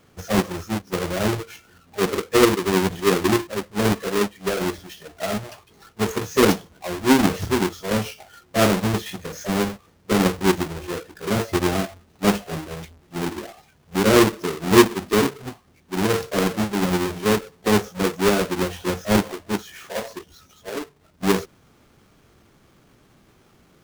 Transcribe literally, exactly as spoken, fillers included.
São resíduos orgânicos, convertendo a energia limpa, economicamente viável e sustentável, oferecendo algumas soluções para a diversificação da matriz energética nacional, mas também mundial. Durante muito tempo, o nosso paradigma energético tem-se baseado na extração de recursos fósseis do subsolo e a